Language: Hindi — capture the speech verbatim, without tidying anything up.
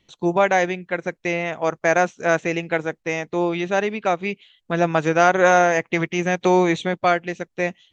स्कूबा डाइविंग कर सकते हैं और पैरा सेलिंग कर सकते हैं। तो ये सारी भी काफी मतलब मजेदार एक्टिविटीज हैं, तो इसमें पार्ट ले सकते हैं।